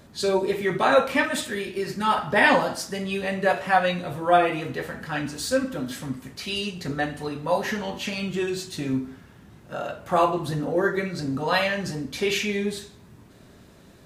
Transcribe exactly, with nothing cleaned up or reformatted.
So if your biochemistry is not balanced, then you end up having a variety of different kinds of symptoms, from fatigue to mental emotional changes to uh, problems in organs and glands and tissues.